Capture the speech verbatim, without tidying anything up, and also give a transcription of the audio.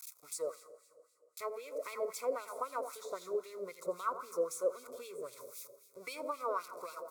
So. Serviert einen Teller voller frischer Nudeln mit Tomatensauce und Käse. Bevo no acqua.